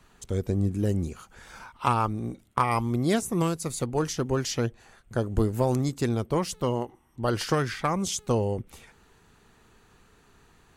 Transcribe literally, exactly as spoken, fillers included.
что это не для них. А, а мне становится все больше и больше как бы волнительно то, что большой шанс, что